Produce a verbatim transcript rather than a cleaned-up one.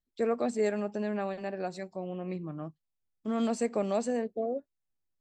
Yo lo considero no tener una buena relación con uno mismo, ¿no? Uno no se conoce del todo